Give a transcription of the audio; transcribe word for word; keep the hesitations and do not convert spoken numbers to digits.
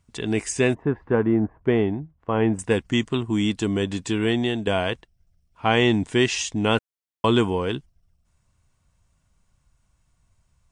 An extensive study in Spain finds that people who eat a Mediterranean diet high in fish, nuts, olive oil